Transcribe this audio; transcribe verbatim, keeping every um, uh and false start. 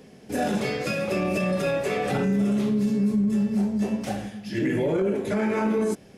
Jimmy wollte kein anderes